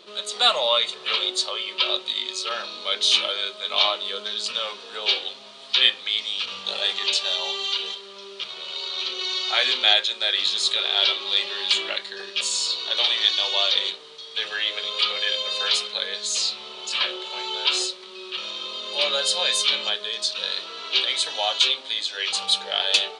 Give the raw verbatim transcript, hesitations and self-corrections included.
That's about all I can really tell you about these. There aren't much other than audio. There's no real hidden meaning that I can tell. I'd imagine that he's just gonna add them later as records. I don't even know why they were even encoded in the first place. It's kind of pointless. Well, that's how I spent my day today. Thanks for watching. Please rate, subscribe.